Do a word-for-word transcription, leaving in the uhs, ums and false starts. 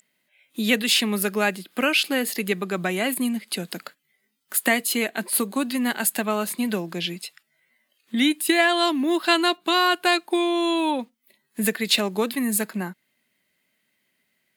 едущему загладить прошлое среди богобоязненных теток. Кстати, отцу Годвина оставалось недолго жить. «Летела муха на патоку!» — закричал Годвин из окна.